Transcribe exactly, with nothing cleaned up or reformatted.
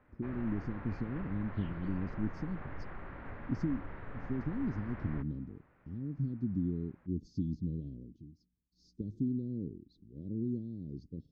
creating this episode and providing us with segments. You see, for as long as I can remember, I have had to deal with seasonal allergies. Stuffy nose, watery eyes, the